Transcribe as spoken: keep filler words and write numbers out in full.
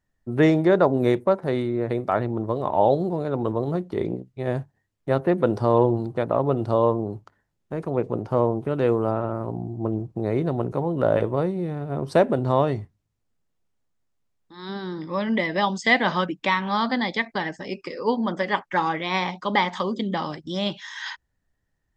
Riêng với đồng nghiệp á, thì hiện tại thì mình vẫn ổn, có nghĩa là mình vẫn nói chuyện nha, giao tiếp bình thường, trao đổi bình thường, thấy công việc bình thường, chứ đều là mình nghĩ là mình có vấn đề với ờ, ông sếp mình thôi. Ừ, vấn đề với ông sếp là hơi bị căng á, cái này chắc là phải kiểu mình phải rạch ròi ra có ba thứ trên đời nha.